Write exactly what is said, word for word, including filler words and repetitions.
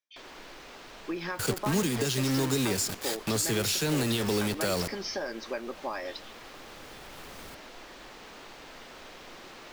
к морю и даже немного леса, но совершенно не было металла.